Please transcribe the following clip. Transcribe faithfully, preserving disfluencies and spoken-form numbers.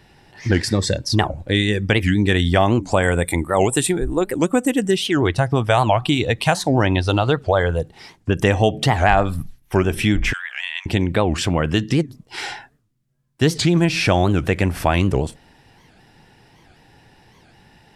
Makes no sense. No, but if you can get a young player that can grow with this, look look what they did this year. We talked about Valimaki. Kesselring is another player that that they hope to have for the future and can go somewhere. They, they, this team has shown that they can find those